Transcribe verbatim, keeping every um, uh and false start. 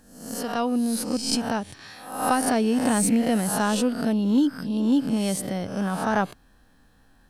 Să dau un scurt citat. Fața ei transmite mesajul că nimic, nimic nu este în afara